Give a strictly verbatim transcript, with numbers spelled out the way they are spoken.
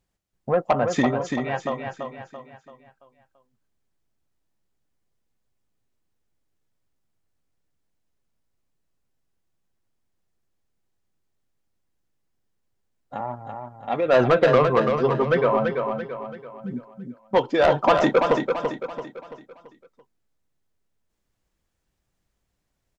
Không biết con là chị không chị nghe không? À, à biết là mất cân đối của của của Mick rồi. Một chữ con chị con chị con chị con chị.